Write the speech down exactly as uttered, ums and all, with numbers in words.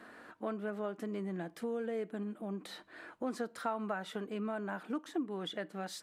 Und wir wollten in der Natur leben. Und unser Traum war schon immer, nach Luxemburg etwas